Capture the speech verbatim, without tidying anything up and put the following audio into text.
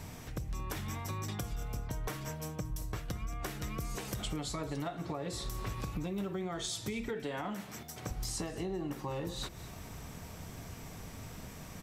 So we're going to slide the nut in place. I'm then going to bring our speaker down, set it into place.